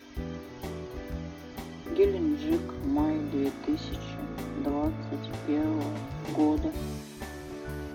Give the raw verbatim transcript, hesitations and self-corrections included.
Геленджик, май две тысячи двадцать первого года.